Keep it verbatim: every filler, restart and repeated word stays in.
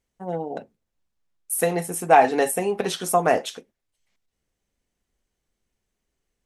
Ah, sem necessidade, né? Sem prescrição médica.